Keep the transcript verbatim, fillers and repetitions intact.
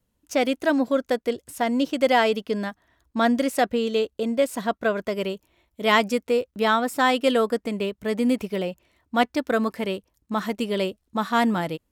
ചരിത്രമുഹൂർത്തത്തിൽ സന്നിഹിതരായിരിക്കുന്ന മന്ത്രിസഭയിലെ എന്റെ സഹപ്രവർത്തകരെ, രാജ്യത്തെ വ്യാവസായിക ലോകത്തിന്റെ പ്രതിനിധികളെ, മറ്റ് പ്രമുഖരെ, മഹതികളെ, മഹാന്മാരെ,